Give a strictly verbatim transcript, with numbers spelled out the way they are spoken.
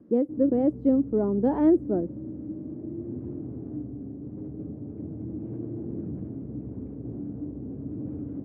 Guess the question from the answer.